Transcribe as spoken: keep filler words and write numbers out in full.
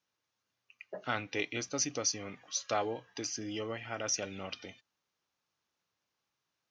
Ante esta situación Gustavo decidió viajar hacia el norte.